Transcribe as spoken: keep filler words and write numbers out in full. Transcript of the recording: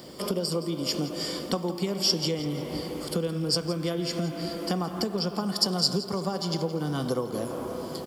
które zrobiliśmy. To był pierwszy dzień, w którym zagłębialiśmy temat tego, że Pan chce nas wyprowadzić w ogóle na drogę.